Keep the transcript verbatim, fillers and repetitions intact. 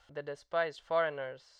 the despised foreigners.